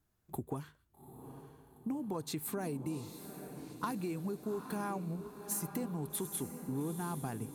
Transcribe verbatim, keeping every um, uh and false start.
Kụkwa n'ụbọchị Fraịde, a ga-enwekwa oke anwụ site n'ụtụtụ ruo n'abalị.